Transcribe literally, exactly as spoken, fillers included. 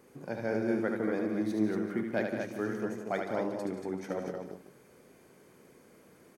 I highly recommend using their prepackaged version of Python to avoid trouble.